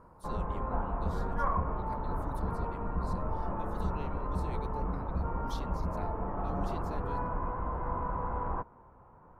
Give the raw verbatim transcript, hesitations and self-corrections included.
者联盟的时候，我看那个复仇者联盟的时候，那复仇者联盟不是有一个在打那个无限之战，然后无限之战就是